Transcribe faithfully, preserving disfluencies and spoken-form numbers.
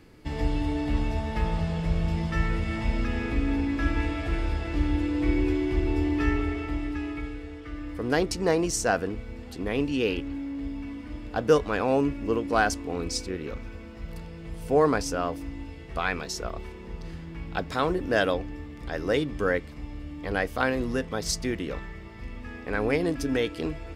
From nineteen ninety-seven to ninety-eight, I built my own little glass blowing studio. For myself, by myself. I pounded metal, I laid brick, and I finally lit my studio. And I went into making